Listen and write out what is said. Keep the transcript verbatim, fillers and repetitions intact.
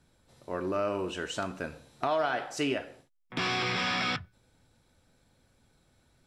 or Lowe's or something. All right, see ya.